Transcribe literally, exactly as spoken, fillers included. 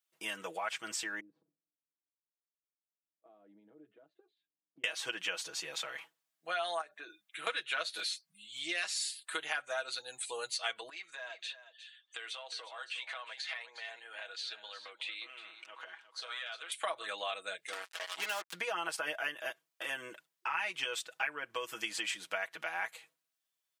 in the Watchmen series. Uh, you mean Hooded Justice? Yes, Hooded Justice. Yeah, sorry. Well, I, Hooded Justice, yes, could have that as an influence. I believe that there's also there's Archie also Comics Hangman who had a similar motif. Mm, okay, okay. So yeah, there's probably a lot of that going on. You know, to be honest, I, I and I just I read both of these issues back to back,